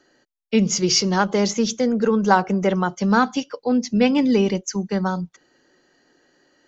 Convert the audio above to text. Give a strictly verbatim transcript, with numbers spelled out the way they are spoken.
Inzwischen hat er sich den Grundlagen der Mathematik und Mengenlehre zugewandt.